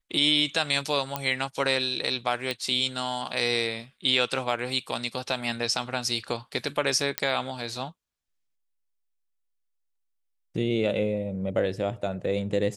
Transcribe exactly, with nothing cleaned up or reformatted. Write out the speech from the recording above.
Y también podemos irnos por el, el barrio chino eh, y otros barrios icónicos también de San Francisco. ¿Qué te parece que hagamos eso? Sí, eh, me parece bastante interesante.